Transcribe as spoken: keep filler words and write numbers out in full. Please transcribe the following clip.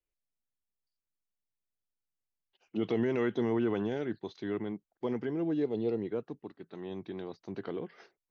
Yo también ahorita me voy a bañar y posteriormente, bueno, primero voy a bañar a mi gato porque también tiene bastante calor.